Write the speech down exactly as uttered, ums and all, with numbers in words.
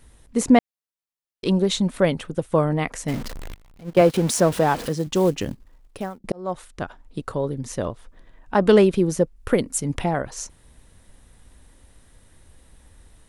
This man spoke English and French with a foreign accent, and gave himself out as a Georgian. Count Galofta, he called himself. I believe he was a prince in Paris.